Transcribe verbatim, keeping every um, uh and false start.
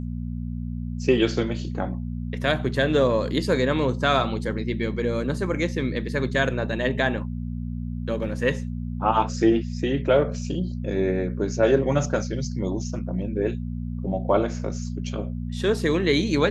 Sí, yo soy mexicano. Estaba escuchando, y eso que no me gustaba mucho al principio, pero no sé por qué se- empecé a escuchar Natanael Cano. ¿Lo conoces? Ah, sí, sí, claro que sí. Eh, pues hay algunas canciones que me gustan también de él. ¿Como cuáles has escuchado? Yo, según leí, igual